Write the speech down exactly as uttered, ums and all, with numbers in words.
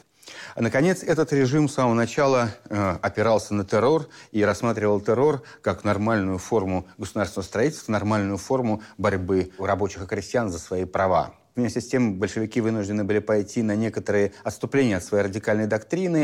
А, наконец, этот режим с самого начала э, опирался на террор и рассматривал террор как нормальную форму государственного строительства, нормальную форму борьбы рабочих и крестьян за свои права. Вместе с тем большевики вынуждены были пойти на некоторые отступления от своей радикальной доктрины.